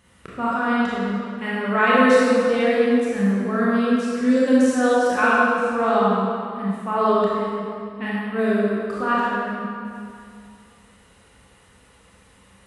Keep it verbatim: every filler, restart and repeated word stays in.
behind him, and the riders of the Darians and the Wormians drew themselves out of the throng and followed him and rode clattering.